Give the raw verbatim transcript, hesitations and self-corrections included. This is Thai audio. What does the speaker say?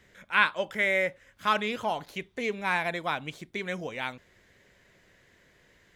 อ่ะโอเคคราวนี้ขอคิดธีมงานกันดีกว่ามีคิดธีมในหัวยัง